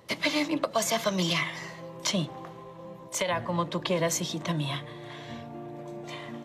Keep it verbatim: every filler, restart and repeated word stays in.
Espero que mi papá sea familiar. Sí. Será como tú quieras, hijita mía.